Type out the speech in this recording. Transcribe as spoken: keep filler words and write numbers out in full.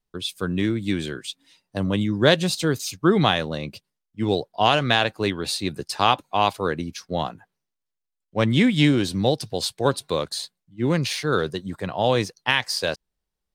for new users. And when you register through my link, you will automatically receive the top offer at each one. When you use multiple sports books, you ensure that you can always access